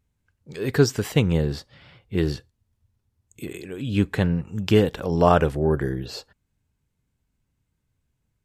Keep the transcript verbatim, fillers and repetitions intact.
Because the thing is, is you can get a lot of orders